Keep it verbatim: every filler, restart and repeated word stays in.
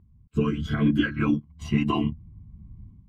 最强电流启动。